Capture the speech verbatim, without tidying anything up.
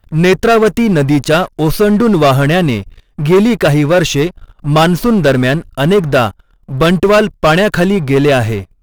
नेत्रावती नदीच्या ओसंडून वाहण्याने गेली काही वर्षे मान्सून दरम्यान अनेकदा बंटवाल पाण्याखाली गेले आहे.